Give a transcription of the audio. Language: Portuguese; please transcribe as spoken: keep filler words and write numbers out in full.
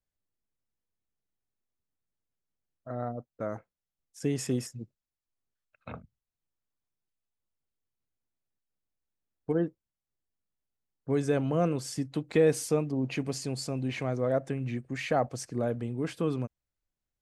Ah, tá. Sei, sei, sei. Pois, pois é, mano, se tu quer sandu, tipo assim, um sanduíche mais barato, eu indico o Chapas, que lá é bem gostoso, mano.